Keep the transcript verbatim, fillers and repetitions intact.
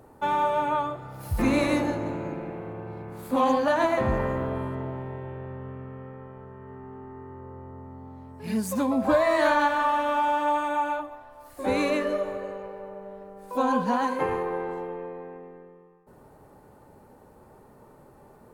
Feel for life is the way I feel for life.